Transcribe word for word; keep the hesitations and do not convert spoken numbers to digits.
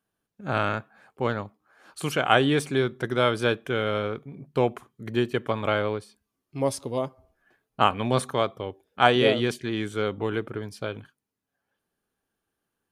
А, понял. Слушай, а если тогда взять, э, топ, где те понравилось? Москва. А, ну Москва топ. А е Да. если из, э, более провинциальных?